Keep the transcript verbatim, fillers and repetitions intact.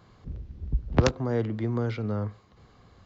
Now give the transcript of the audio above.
как моя любимая жена